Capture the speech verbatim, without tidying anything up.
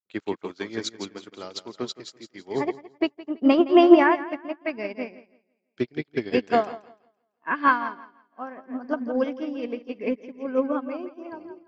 की फ़ोटोज़ है ये स्कूल में जो क्लास फ़ोटोज़ खींचती थी वो? अरे पिक नहीं, नहीं यार पिकनिक पे गए थे। पिकनिक पे गए एक थे? अ, हाँ और मतलब बोल के ये लेके गए थे वो लोग हमें कि हम